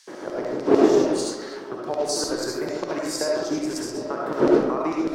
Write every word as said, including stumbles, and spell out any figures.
Like, Paul says, if anybody says Jesus is not God's body,